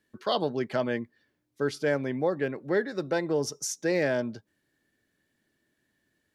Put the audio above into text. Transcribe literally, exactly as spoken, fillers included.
probably coming for Stanley Morgan. Where do the Bengals stand